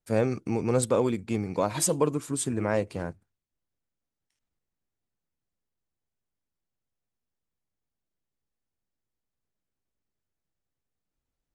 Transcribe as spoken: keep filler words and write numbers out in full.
فاهم؟ م- مناسبة أوي للجيمنج، وعلى حسب برضو الفلوس اللي معاك يعني.